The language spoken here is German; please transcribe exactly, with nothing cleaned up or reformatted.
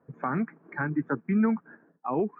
Empfang kann die Verbindung auch